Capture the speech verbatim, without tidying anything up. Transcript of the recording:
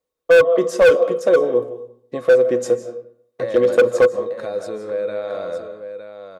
Ah, pizza, pizza ovo. Quem faz a pizza? Aqui é, no estado de São Paulo. No caso, era...